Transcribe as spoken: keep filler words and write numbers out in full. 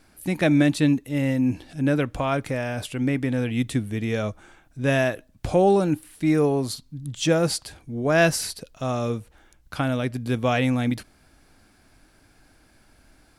I think I mentioned in another podcast or maybe another YouTube video that Poland feels just west of kind of like the dividing line between